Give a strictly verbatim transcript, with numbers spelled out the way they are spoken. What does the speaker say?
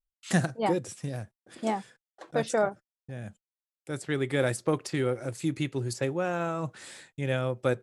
Yeah. Good. Yeah. Yeah, for That's sure. Yeah. That's really good. I spoke to a, a few people who say, well, you know, but